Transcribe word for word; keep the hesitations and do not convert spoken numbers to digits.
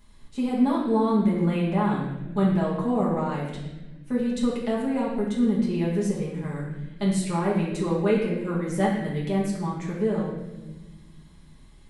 She had not long been laid down when Belcour arrived, for he took every opportunity of visiting her and striving to awaken her resentment against Montraville.